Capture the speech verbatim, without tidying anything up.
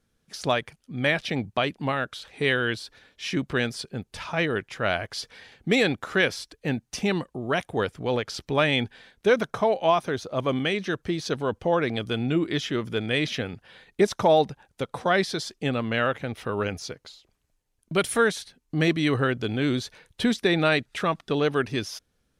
like matching bite marks, hairs, shoe prints, and tire tracks. Me and Chris and Tim Reckworth will explain. They're the co-authors of a major piece of reporting of the new issue of The Nation. It's called The Crisis in American Forensics. But first, maybe you heard the news. Tuesday night, Trump delivered his